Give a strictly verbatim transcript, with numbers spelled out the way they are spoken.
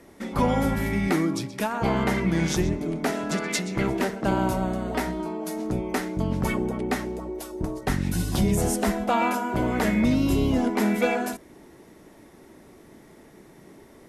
Confiou de cara no meu jeito de te tratar e quis escutar a minha conversa.